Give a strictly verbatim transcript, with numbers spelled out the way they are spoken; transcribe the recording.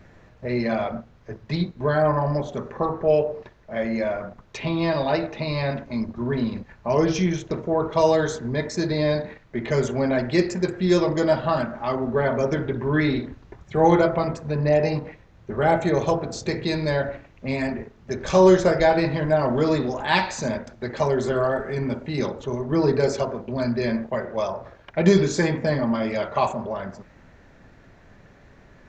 a, uh, a deep brown, almost a purple, a uh, tan, light tan, and green. I always use the four colors, mix it in, because when I get to the field I'm going to hunt, I will grab other debris, throw it up onto the netting. The raffia will help it stick in there, and the colors I got in here now really will accent the colors there are in the field, so it really does help it blend in quite well. I do the same thing on my uh, coffin blinds.